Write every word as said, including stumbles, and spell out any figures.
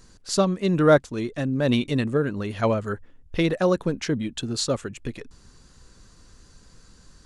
Some indirectly and many inadvertently, however, paid eloquent tribute to the suffrage picket.